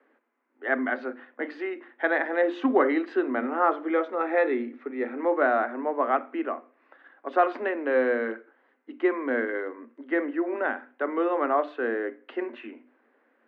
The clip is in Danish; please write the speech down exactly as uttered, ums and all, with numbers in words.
Jamen altså, man kan sige, han er, han er sur hele tiden, men han har selvfølgelig også noget at have det i, fordi han må være, han må være ret bitter. Og så er der sådan en, øh, igennem, øh, igennem Yuna, der møder man også øh, Kenji.